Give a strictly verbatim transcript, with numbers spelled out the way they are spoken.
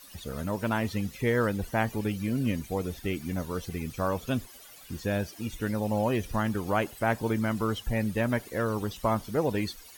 Sir, an organizing chair in the faculty union for the State University in Charleston. He says Eastern Illinois is trying to right faculty members' pandemic-era responsibilities